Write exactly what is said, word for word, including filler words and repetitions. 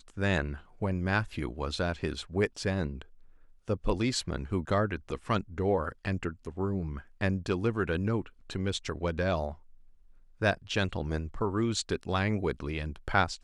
Just then, when Matthew was at his wit's end, the policeman who guarded the front door entered the room and delivered a note to Mister Waddell. That gentleman perused it languidly and passed